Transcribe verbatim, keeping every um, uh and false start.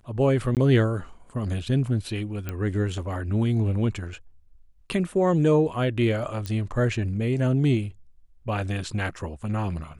A boy familiar from his infancy with the rigors of our New England winters can form no idea of the impression made on me by this natural phenomenon.